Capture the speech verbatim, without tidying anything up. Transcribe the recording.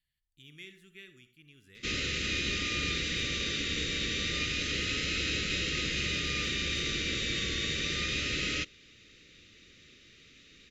email যোগে wiki নিউজে